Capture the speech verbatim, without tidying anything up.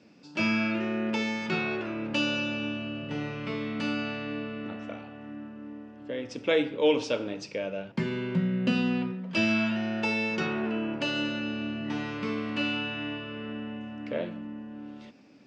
Like that. Okay, to play all of seven eight together. Okay.